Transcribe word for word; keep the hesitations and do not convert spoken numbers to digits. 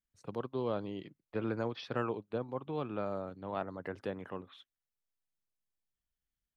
انت برضو يعني ده اللي ناوي تشتغله قدام برضو، ولا ناوي على مجال تاني خالص؟